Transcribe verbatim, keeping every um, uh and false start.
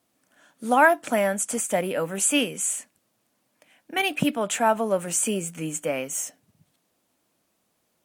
Laura plans to study overseas. Many people travel overseas these days.